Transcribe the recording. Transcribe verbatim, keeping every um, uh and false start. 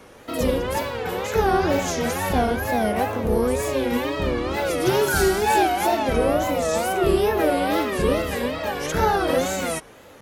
Детка шестьсот сорок восемь. Здесь учатся дружно счастливые дети. Школа